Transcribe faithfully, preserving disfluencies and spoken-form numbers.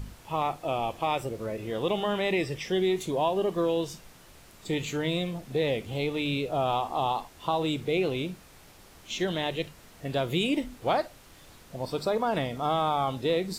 po uh, positive right here. Little Mermaid is a tribute to all little girls to dream big. Haley, uh, uh, Holly Bailey, Sheer Magic, and David, what? Almost looks like my name. Um, Diggs,